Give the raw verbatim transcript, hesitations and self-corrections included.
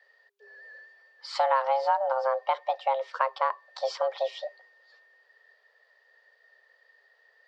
Cela résonne dans un perpétuel fracas qui s'amplifie.